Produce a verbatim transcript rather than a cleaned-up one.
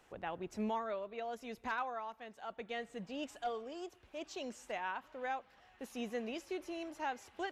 But that will be tomorrow. It'll be L S U's power offense up against the Deacs' elite pitching staff. Throughout the season, these two teams have split